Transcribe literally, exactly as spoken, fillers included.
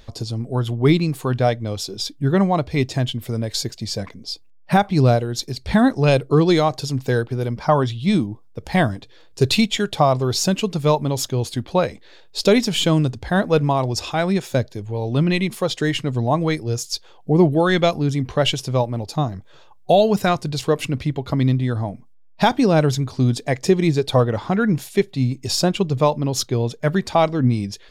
autism or is waiting for a diagnosis, you're going to want to pay attention for the next sixty seconds. Happy Ladders is parent-led early autism therapy that empowers you, the parent, to teach your toddler essential developmental skills through play. Studies have shown that the parent-led model is highly effective while eliminating frustration over long wait lists or the worry about losing precious developmental time, all without the disruption of people coming into your home. Happy Ladders includes activities that target one hundred fifty essential developmental skills every toddler needs